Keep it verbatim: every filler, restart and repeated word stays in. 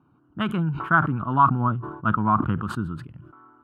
making trapping a lot more like a rock, paper, scissors game.